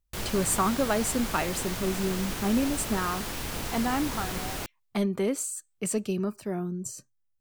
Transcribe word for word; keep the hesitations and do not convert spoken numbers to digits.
to A Song of Ice and Fire Symposium. My name is Nav. And I'm Harma. And this is A Game of Thrones.